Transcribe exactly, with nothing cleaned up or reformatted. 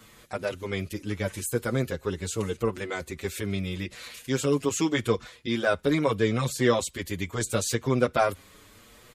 ad argomenti legati strettamente a quelle che sono le problematiche femminili. Io saluto subito il primo dei nostri ospiti di questa seconda parte